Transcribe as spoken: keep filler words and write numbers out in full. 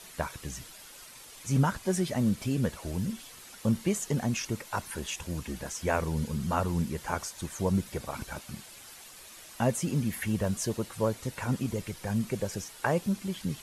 dachte sie. Sie machte sich einen Tee mit Honig und biss in ein Stück Apfelstrudel, das Jarun und Marun ihr tags zuvor mitgebracht hatten. Als sie in die Federn zurück wollte, kam ihr der Gedanke, dass es eigentlich nicht